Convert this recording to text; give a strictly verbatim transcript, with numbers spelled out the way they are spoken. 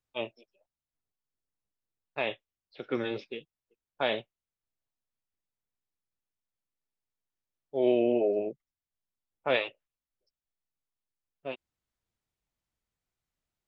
はい。はい。直面して。はい。おー。はい。はい。